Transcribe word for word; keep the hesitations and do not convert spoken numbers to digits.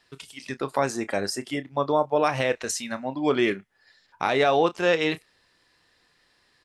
do que, que ele tentou fazer, cara. Eu sei que ele mandou uma bola reta, assim, na mão do goleiro. Aí a outra, ele